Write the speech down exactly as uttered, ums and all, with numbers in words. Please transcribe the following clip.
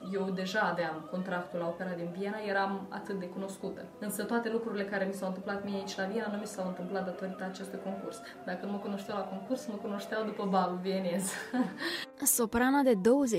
Eu deja aveam contractul la opera din Viena, eram atât de cunoscută. Însă toate lucrurile care mi s-au întâmplat mie aici la Viena nu mi s-au întâmplat datorită acestui concurs. Dacă nu mă cunoșteau la concurs, mă cunoșteau după balul vienez. Soprana de douăzeci